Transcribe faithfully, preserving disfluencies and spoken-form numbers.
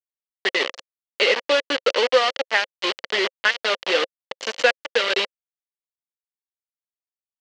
It influences the overall capacity to produce high milk yields, susceptibility